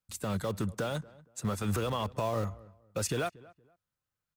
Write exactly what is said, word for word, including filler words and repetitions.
qui était encore tout le temps, ça m'a fait vraiment peur. Parce que là,